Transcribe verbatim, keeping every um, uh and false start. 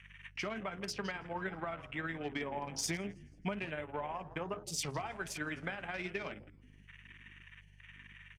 Joined by Mister Matt Morgan, Roger Geary will be along soon. Monday Night Raw, build up to Survivor Series. Matt, how you doing?